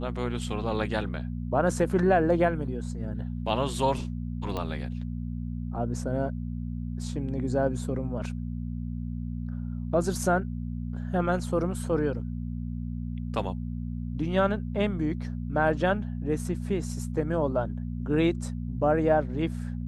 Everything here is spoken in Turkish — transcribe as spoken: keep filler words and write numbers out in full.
Bana böyle sorularla gelme. Bana sefillerle gelme diyorsun yani. Bana zor sorularla gel. Abi sana şimdi güzel bir sorum var. Hazırsan hemen sorumu soruyorum. Tamam. Dünyanın en büyük mercan resifi sistemi olan Great Barrier Reef